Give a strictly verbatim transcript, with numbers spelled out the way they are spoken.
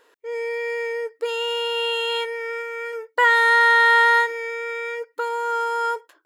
Bean, ban, boop.